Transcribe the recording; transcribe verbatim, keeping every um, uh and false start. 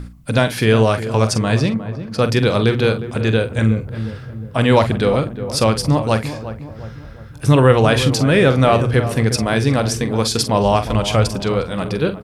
I don't feel like, oh, that's amazing, because I did it, I lived it, I did it, and I knew I could do it. So it's not like, it's not a revelation to me, even though other people think it's amazing. I just think, well, that's just my life, and I chose to do it, and I did it.